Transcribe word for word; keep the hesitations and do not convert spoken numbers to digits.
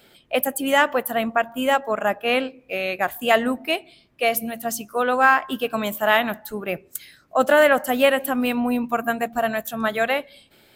Esta actividad pues, estará impartida por Raquel eh, García Luque, que es nuestra psicóloga y que comenzará en octubre. Otro de los talleres también muy importantes para nuestros mayores